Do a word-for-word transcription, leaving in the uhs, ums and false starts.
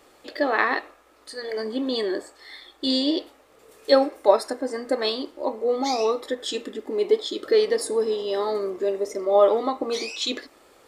Fica lá, se não me engano, de Minas. E eu posso estar fazendo também alguma outro tipo de comida típica aí da sua região, de onde você mora, ou uma comida típica